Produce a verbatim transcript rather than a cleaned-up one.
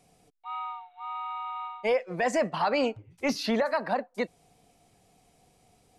ए, वैसे भाभी इस शीला का घर कित...